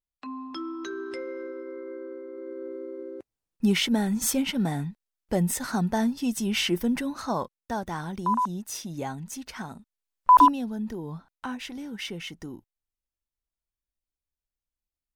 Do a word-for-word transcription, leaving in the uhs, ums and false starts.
女士们、先生们，本次航班预计十分钟后到达临沂启阳机场，地面温度二十六摄氏度。